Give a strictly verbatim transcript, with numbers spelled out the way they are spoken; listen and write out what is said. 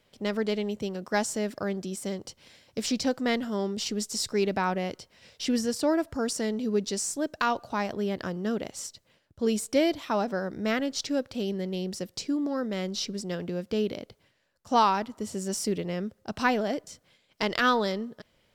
never did anything aggressive or indecent. If she took men home, she was discreet about it. She was the sort of person who would just slip out quietly and unnoticed. Police did, however, manage to obtain the names of two more men she was known to have dated. Claude, this is a pseudonym, a pilot, and Alan,